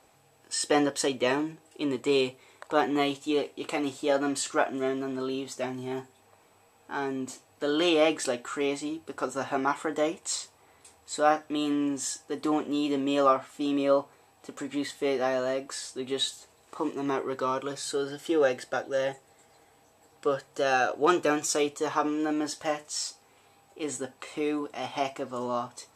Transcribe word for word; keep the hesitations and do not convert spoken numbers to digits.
spend upside down in the day, but at night you, you kind of hear them scratching around on the leaves down here. And they lay eggs like crazy because they're hermaphrodites, so that means they don't need a male or female to produce fertile eggs. They just pump them out regardless. So there's a few eggs back there, but uh, one downside to having them as pets is they poo a heck of a lot.